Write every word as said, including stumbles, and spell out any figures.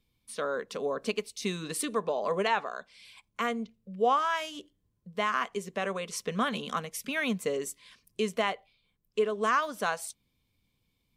concert or tickets to the Super Bowl or whatever. And why that is a better way to spend money on experiences is that it allows us